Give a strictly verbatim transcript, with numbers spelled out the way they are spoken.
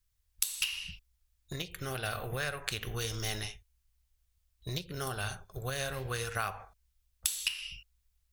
Nick Nola wero kit wer mene. Nick Nola wero wer rap.